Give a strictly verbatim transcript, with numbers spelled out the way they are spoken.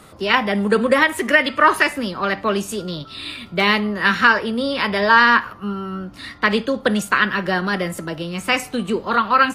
ya, dan mudah-mudahan segera diproses nih oleh polisi nih. Dan uh, hal ini adalah um, tadi tuh penistaan agama dan sebagainya. Saya setuju, orang-orang